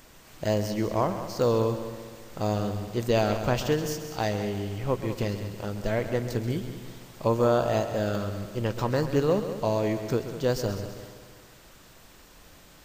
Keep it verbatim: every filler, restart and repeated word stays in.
as you are. So um, if there are questions, I hope you can um, direct them to me over at um, in the comments below, or you could just um,